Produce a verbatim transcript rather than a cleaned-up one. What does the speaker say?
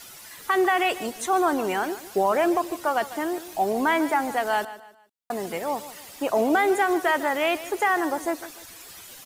한 달에 이천 원이면 워렌 버핏과 같은 억만장자가 하는데요. 이 억만장자들을 투자하는 것을